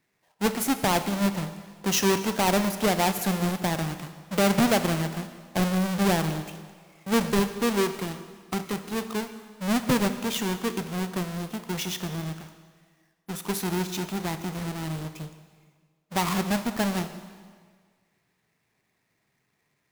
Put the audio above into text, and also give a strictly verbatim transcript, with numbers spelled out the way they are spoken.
वो किसी पार्टी में था तो शोर के कारण उसकी आवाज़ सुन नहीं पा रहा था। डर भी लग रहा था और नींद भी आ रही थी। वो बेड पे लेट गया और तकिए को मुंह पे रख के शोर को इग्नोर करने की कोशिश करने लगा। उसको सुरेश जी की बातें ध्यान आ रही थी। बाहर मत निकलना,